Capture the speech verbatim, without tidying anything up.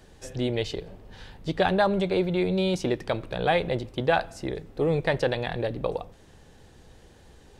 di Malaysia. Jika anda menyukai video ini, sila tekan butang like dan jika tidak, sila turunkan cadangan anda di bawah.